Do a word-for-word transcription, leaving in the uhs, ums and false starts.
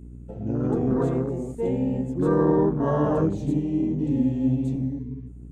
The Saints go marching in.